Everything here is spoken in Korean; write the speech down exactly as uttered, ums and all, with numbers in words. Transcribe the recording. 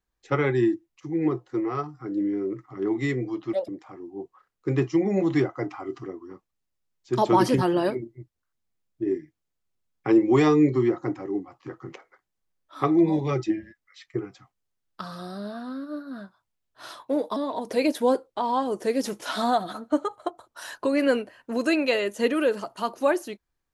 차라리 중국 마트나 아니면 아, 여기 무도 네. 좀 다르고 근데 중국 무도 약간 다르더라고요. 제, 아, 저도 맛이 김, 달라요? 예. 아니 모양도 약간 다르고 맛도 약간 달라요. 한국 어, 무가 제일 맛있긴 하죠. 아, 어, 아, 어, 되게 좋아, 아, 되게 좋다. 거기는 모든 게 재료를 다, 다 구할 수